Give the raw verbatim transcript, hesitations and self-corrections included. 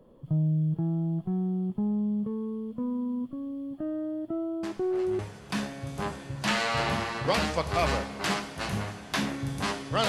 Run for cover. Run